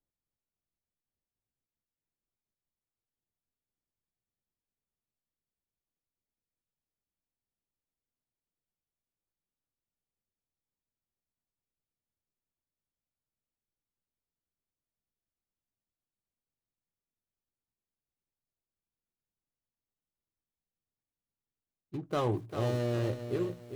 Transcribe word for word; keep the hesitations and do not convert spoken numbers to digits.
Então, é, eu